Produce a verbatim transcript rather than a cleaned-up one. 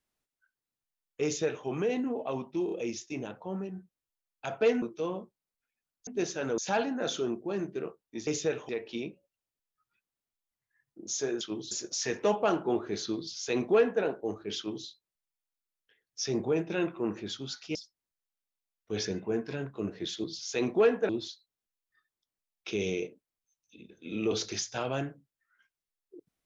Eserhomenu autu eistina comen, apenduto, salen a su encuentro, dice aquí, se, se topan con Jesús, se encuentran con Jesús, se encuentran con Jesús, ¿quién? Pues se encuentran con Jesús, se encuentran que los que estaban